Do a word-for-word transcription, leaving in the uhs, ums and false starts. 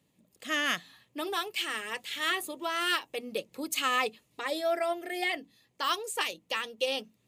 ค่ะน้องๆขาถ้าสมมุติว่าเป็นเด็กผู้ชายไปโรงเรียนต้องใส่กางเกง